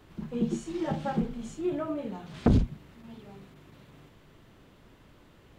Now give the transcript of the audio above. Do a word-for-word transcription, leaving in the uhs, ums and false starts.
Et ici, la femme est ici et l'homme est là. Voyons.